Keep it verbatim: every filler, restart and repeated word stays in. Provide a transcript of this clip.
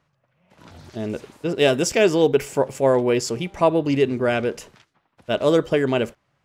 And this, yeah, this guy's a little bit far, far away, so he probably didn't grab it. That other player might have